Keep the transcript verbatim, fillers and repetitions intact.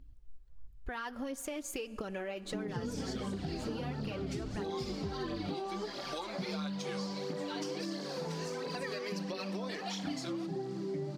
প্ৰাগ হৈছে চেক গণৰাজ্যৰ ৰাজধানী, যি ইয়াৰ কেন্দ্ৰীয় প্ৰান্তত।